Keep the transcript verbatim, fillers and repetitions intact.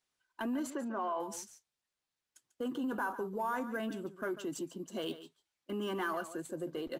And this involves thinking about the wide range of approaches you can take in the analysis of a data